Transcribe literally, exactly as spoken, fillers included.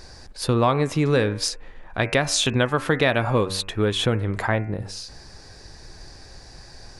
So long as he lives, a guest should never forget a host who has shown him kindness.